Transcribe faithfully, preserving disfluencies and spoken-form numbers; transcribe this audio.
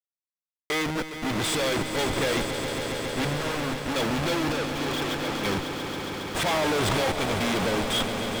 In, we decide, okay, we know, no, we know that Fowler's not going to be about